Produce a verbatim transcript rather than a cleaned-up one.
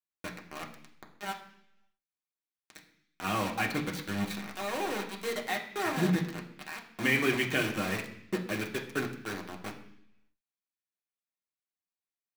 Oh, I took a screenshot. Oh, you did excellent. Mainly because I, I just did print screen.